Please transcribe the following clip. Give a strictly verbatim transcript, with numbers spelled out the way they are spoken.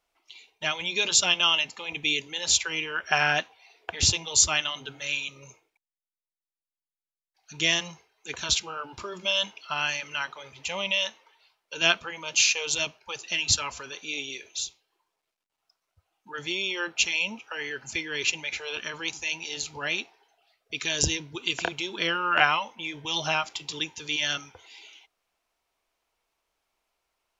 Now when you go to sign on, it's going to be administrator at your single sign-on domain. Again, the customer improvement, I am not going to join it, but that pretty much shows up with any software that you use. Review your change or your configuration, make sure that everything is right, because if, if you do error out, you will have to delete the V M